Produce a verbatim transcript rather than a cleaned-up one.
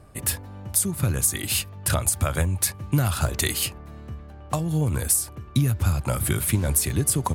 Zuverlässig, transparent, nachhaltig. Aurones, Ihr Partner für finanzielle Zukunft.